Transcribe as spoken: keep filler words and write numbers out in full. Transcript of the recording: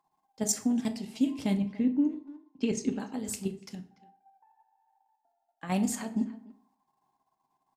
Das Huhn hatte vier kleine Küken, die es über alles liebte. Eines hatten